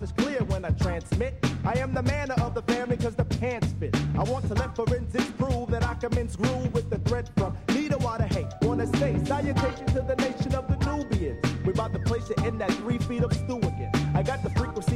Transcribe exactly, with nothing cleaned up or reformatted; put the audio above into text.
It's clear when I transmit. I am the manner of the family cause the pants fit. I want to let forensics prove that I commence groove with the threat from neither water hate. Wanna say salutation to the nation of the Nubians. We're about to place it in that three feet of stew again. I got the frequency